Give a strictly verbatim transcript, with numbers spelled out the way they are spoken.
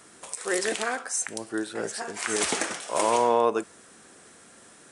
Freezer packs? More freezer packs. And here's all the